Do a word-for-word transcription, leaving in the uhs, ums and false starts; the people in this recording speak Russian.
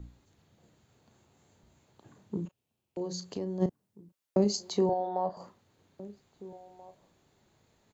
барбоскины в костюмах